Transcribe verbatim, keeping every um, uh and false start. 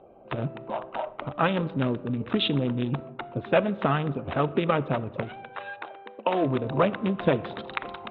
I A M S knows the nutrition they need, the seven signs of healthy vitality, all with a great new taste.